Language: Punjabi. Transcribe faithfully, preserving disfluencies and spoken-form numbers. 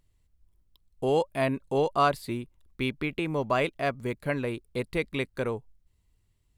ਓ ਐੱਨ ਓ ਆਰ ਸੀ ਪੀ ਪੀ ਟੀ ਮੋਬਾਈਲ ਐਪ ਵੇਖਣ ਲਈ ਇੱਥੇ ਕਲਿੱਕ ਕਰੋ।